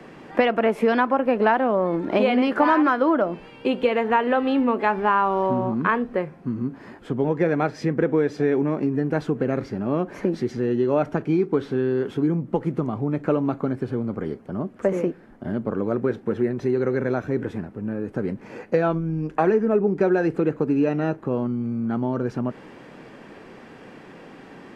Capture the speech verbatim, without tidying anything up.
Pero presiona porque, claro, es un disco más maduro. Y quieres dar lo mismo que has dado uh-huh. antes. Uh-huh. Supongo que además siempre pues eh, uno intenta superarse, ¿no? Sí. Si se llegó hasta aquí, pues eh, subir un poquito más, un escalón más con este segundo proyecto, ¿no? Pues sí. Eh, por lo cual, pues pues bien, sí, yo creo que relaja y presiona, pues no, está bien. Eh, um, habláis de un álbum que habla de historias cotidianas con amor, desamor...